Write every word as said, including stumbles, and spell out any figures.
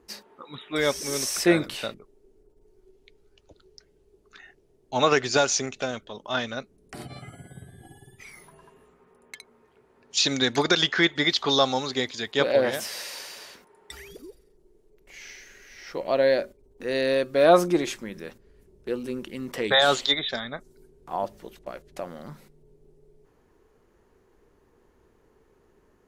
Musluğu yapmayı unuttuk. Sync. Yani. Ona da güzel sync'ten yapalım. Aynen. Şimdi burada liquid bridge kullanmamız gerekecek. Yap evet. Oraya. Şu araya e, beyaz giriş miydi? Building intake. Beyaz giriş aynen. Output pipe tamam.